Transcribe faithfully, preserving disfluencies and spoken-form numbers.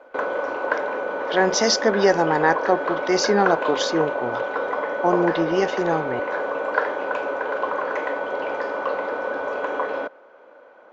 Francesc havia demanat que el portessin a la Porciúncula, on moriria finalment.